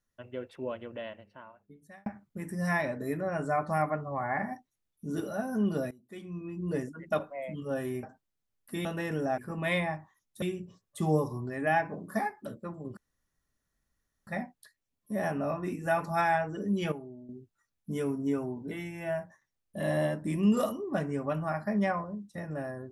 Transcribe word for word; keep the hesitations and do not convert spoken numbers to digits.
là nhiều chùa nhiều đền hay sao ấy? Chính xác. Cái thứ hai ở đấy nó là giao thoa văn hóa giữa người Kinh với người dân tộc người Kinh, cho nên là Khmer. Cái chùa của người ta cũng khác ở các vùng khác, thế là nó bị giao thoa giữa nhiều nhiều nhiều cái uh, tín ngưỡng và nhiều văn hóa khác nhau ấy. Cho nên là